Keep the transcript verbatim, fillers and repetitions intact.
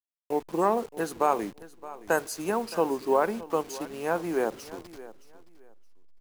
El plural és vàlid tant si hi ha un sol usuari com si n'hi ha diversos.